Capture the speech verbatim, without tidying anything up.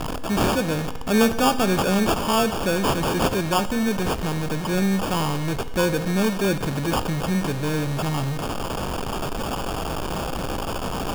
Gustave, unless God on his own hard face assisted writing the discount with a German sound that spurred of no good to the discontented William John.